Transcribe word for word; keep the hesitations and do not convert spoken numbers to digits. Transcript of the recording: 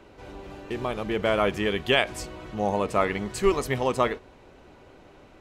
it might not be a bad idea to get more holo-targeting. Two, it lets me holo-target